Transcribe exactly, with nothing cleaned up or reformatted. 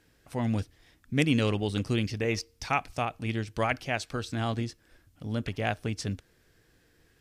a forum with many notables, including today's top thought leaders, broadcast personalities, Olympic athletes, and